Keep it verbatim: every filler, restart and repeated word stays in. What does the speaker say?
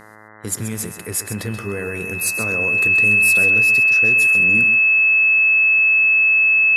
His music is contemporary in style and contains stylistic traits from U